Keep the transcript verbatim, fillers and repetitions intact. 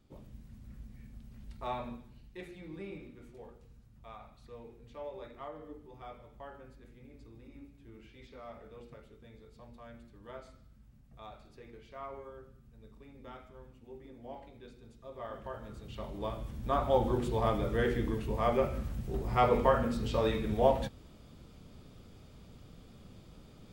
Um, if you leave before, uh, so inshallah, like our group will have apartments. If you need to leave to shisha or those types of things, that sometimes to rest, uh, to take a shower, in the clean bathrooms, we'll be in walking distance of our apartments, inshallah. Not all groups will have that. Very few groups will have that. We'll have apartments, inshallah, you can walk to.